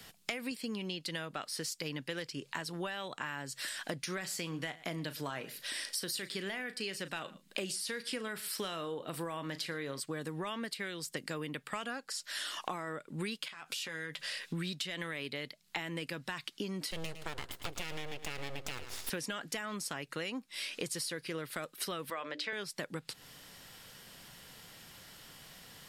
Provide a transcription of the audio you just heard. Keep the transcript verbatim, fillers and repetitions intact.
everything you need to know about sustainability, as well as addressing the end of life. So circularity is about a circular flow of raw materials, where the raw materials that go into products are recaptured, regenerated, and they go back into new products again and again and again. So it's not downcycling, it's a circular flow of raw materials that replace